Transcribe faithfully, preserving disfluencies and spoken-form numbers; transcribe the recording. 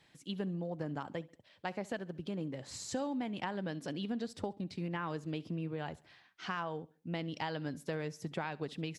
It's even more than that. Like, like I said at the beginning, there's so many elements, and even just talking to you now is making me realize how many elements there is to drag, which makes